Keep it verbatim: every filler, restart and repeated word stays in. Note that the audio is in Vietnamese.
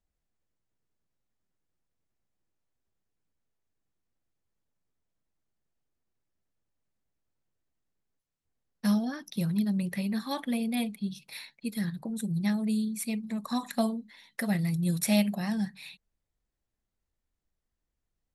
Đó kiểu như là mình thấy nó hot lên này thì thi thoảng nó cũng rủ nhau đi xem nó có hot không, cơ bản là nhiều trend quá rồi.